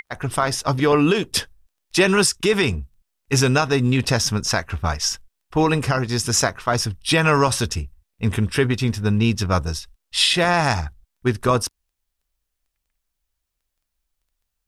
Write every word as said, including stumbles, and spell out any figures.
sacrifice of your loot. Generous giving is another New Testament sacrifice. Paul encourages the sacrifice of generosity in contributing to the needs of others. Share with God's